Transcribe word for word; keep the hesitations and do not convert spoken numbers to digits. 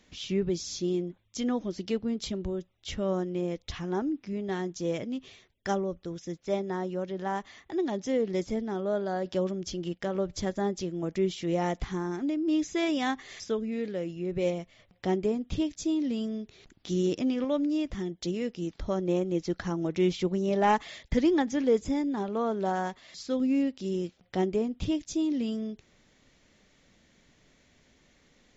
슈베신 진호 호스 개군 첨부 천에 차람 규나제 아니 갈롭도스 제나 요리라 안가 저 레세나로라 겨름 친기 갈롭 차장지我只需要汤的미세야 소유了预备 간된 택진링 기 아니 롬니 탕 지유기 토네 내주칸 我只需要드링가 저 레세나로라 소유기 간된 택진링